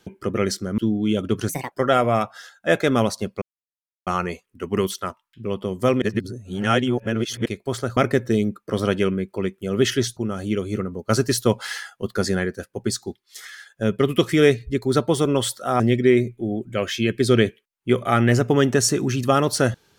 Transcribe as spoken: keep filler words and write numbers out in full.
Probrali jsme tu, jak dobře se hra prodává a jaké má vlastně plány do budoucna. Bylo to velmi jiného k poslechu marketing, prozradil mi, kolik měl wishlistku na Hero Hero nebo Kazetisto, odkazy najdete v popisku. Pro tuto chvíli děkuji za pozornost a někdy u další epizody. Jo a nezapomeňte si užít Vánoce.